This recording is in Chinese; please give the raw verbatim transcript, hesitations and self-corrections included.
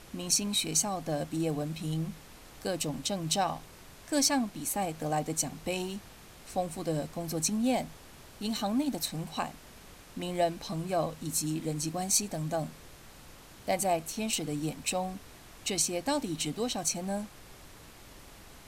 明星学校的毕业文凭、各种证照、各项比赛得来的奖杯、丰富的工作经验、银行内的存款、名人朋友以及人际关系等等。但在天使的眼中，这些到底值多少钱呢？